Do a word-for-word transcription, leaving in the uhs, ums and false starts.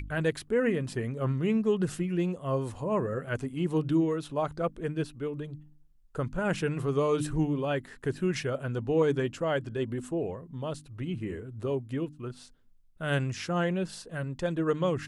and experiencing a mingled feeling of horror at the evildoers locked up in this building, compassion for those who, like Katusha and the boy they tried the day before, must be here, though guiltless, and shyness and tender emotion